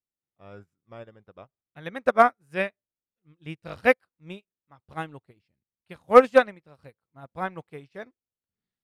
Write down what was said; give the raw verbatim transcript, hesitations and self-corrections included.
אז מה האלמנט הבא? האלמנט הבא זה להתרחק מהפריים לוקיישן. ככל שאני מתרחק מהפריים לוקיישן,